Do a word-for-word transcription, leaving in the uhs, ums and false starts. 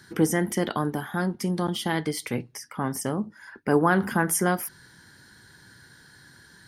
presented on the Huntingdonshire District Council by one councillor